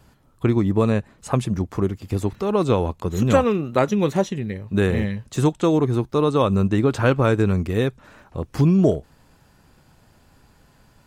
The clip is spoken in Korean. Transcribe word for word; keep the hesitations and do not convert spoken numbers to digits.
그리고 이번에 삼십육 퍼센트 이렇게 계속 떨어져 왔거든요. 숫자는 낮은 건 사실이네요. 네, 네. 지속적으로 계속 떨어져 왔는데 이걸 잘 봐야 되는 게 분모.